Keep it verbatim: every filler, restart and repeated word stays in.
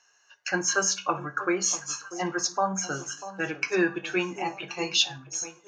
consist of requests and responses that occur between applications.